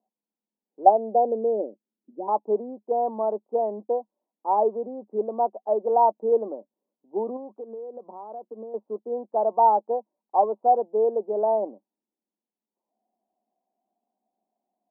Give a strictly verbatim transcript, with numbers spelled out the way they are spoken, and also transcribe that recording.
London में जाफरी के merchant Ivory फिल्मक अगिला फिल्म गुरुक लेल भारत में शूटिंग करबाक अवसर देल गेलनि।